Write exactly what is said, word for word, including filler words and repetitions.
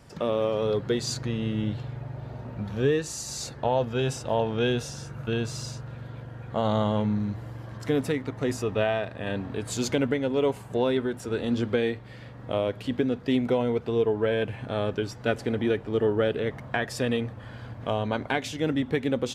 Uh, basically this, all this, all this, this. Um, it's gonna take the place of that, and it's just gonna bring a little flavor to the engine bay. Uh, keeping the theme going with the little red. Uh, there's that's gonna be like the little red accenting. Um, I'm actually gonna be picking up a